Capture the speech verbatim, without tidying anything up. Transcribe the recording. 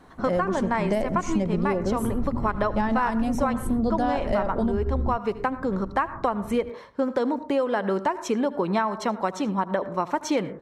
Hợp tác lần này sẽ phát huy thế mạnh trong lĩnh vực hoạt động và kinh doanh, công nghệ và mạng lưới thông qua việc tăng cường hợp tác toàn diện, hướng tới mục tiêu là đối tác chiến lược của nhau trong quá trình hoạt động và phát triển.